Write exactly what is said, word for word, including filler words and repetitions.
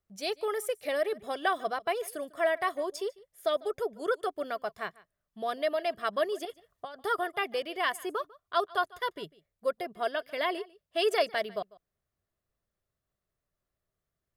ଯେକୌଣସି ଖେଳରେ ଭଲ ହବା ପାଇଁ ଶୃଙ୍ଖଳାଟା ହଉଛି ସବୁଠୁ ଗୁରୁତ୍ୱପୂର୍ଣ୍ଣ କଥା । ମନେ ମନେ ଭାବନି ଯେ ଅଧ ଘଣ୍ଟା ଡେରିରେ ଆସିବ ଆଉ ତଥାପି ଗୋଟେ ଭଲ ଖେଳାଳି ହେଇଯାଇପାରିବ ।